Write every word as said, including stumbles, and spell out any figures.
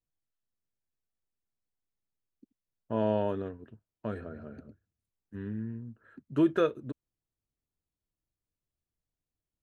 ああ、なるほど。はいはいはいはい。うーん。どういった、ど、